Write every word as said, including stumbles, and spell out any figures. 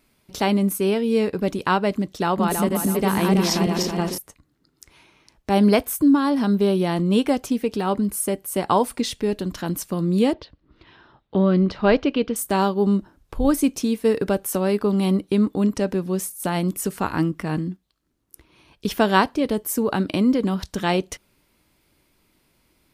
kleinen Serie über die Arbeit mit Glaubenssätzen wieder eingeschaltet hast. Beim letzten Mal haben wir ja negative Glaubenssätze aufgespürt und transformiert. Und heute geht es darum, positive Überzeugungen im Unterbewusstsein zu verankern. Ich verrate dir dazu am Ende noch drei